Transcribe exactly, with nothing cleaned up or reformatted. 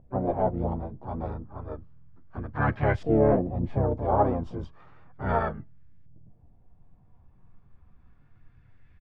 bring it heavy on the on the on the on the podcast here and, and share with the audiences. Um,